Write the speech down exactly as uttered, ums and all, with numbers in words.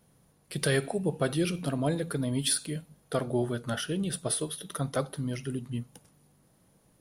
Китай и Куба поддерживают нормальные экономические, торговые отношения и способствуют контактам между людьми.